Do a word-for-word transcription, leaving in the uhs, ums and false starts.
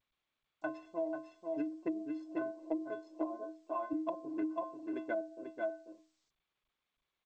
distinct, distinct, opposite, opposite, opposite, legato, legato.